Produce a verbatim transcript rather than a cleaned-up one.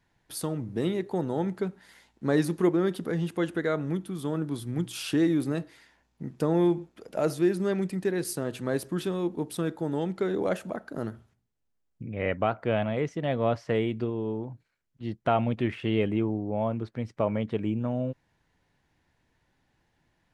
Opção bem econômica, mas o problema é que a gente pode pegar muitos ônibus muito cheios, né? Então, às vezes não é muito interessante, mas por ser uma opção econômica, eu acho bacana. É bacana. Esse negócio aí do de estar muito cheio ali, o ônibus principalmente ali, não